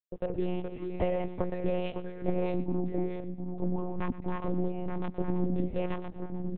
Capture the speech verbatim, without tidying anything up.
Como una cara buena, una cara buena,